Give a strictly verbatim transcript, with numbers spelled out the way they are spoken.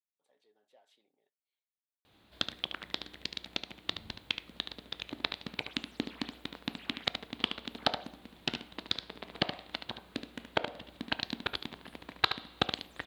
在这段假期里面。